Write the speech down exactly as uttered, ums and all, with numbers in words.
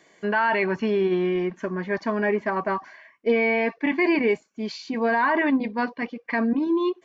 andare così, insomma, ci facciamo una risata. E preferiresti scivolare ogni volta che cammini